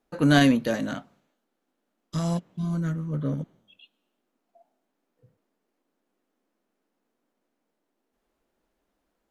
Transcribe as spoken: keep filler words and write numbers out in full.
くないみたいな。ああ、なるほど。